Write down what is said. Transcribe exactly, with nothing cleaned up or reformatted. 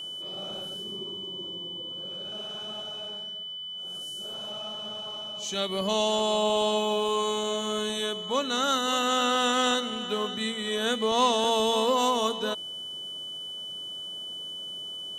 شبهای بلند و بی عبادت